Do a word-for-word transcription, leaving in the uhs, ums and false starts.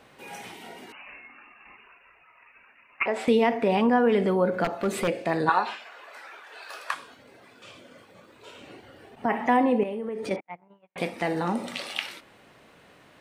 கடைசியாக தேங்காய் விழுது ஒரு கப்பு சேர்த்தலாம். பட்டாணி வேக வச்ச தண்ணியை சேர்த்தலாம்.